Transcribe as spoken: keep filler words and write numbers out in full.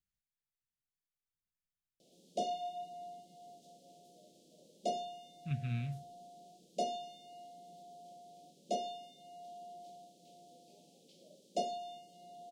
อือหือ